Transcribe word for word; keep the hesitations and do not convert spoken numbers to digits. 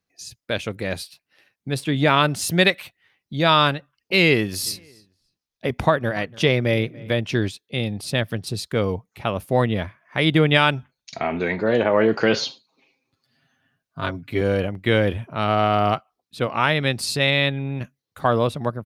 special guest, Mister Jan Smidik. Jan is a partner at J M A Ventures in San Francisco, California. How you doing, Jan? I'm doing great. How are you, Chris? I'm good. I'm good. Uh, so I am in San Carlos. I'm working